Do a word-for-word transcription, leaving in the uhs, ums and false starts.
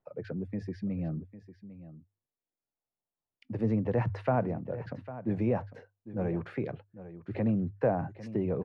Liksom. Det finns liksom ingen... Det finns liksom ingen... Det finns inget rättfärdigande. Liksom. Du vet när du har gjort fel. Du kan inte stiga upp